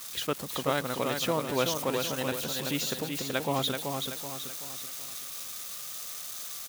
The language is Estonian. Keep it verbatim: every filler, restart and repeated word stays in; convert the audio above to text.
kes võtnud ka praegune koalitsioon tuues koalitsioonileppesse sisse punkti, mille kohaselt